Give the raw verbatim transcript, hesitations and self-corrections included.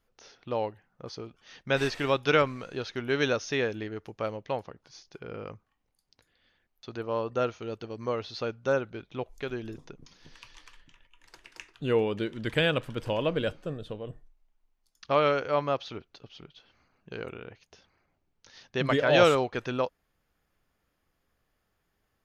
lag. Alltså, men det skulle vara dröm. Jag skulle vilja se Liverpool på hemmaplan faktiskt. Så det var därför att det var Merseyside derby lockade ju lite. Jo, du, du kan gärna få betala biljetten i så fall. Ja, ja, ja men absolut, absolut. Jag gör det direkt. Det man det kan as- göra är att åka till la-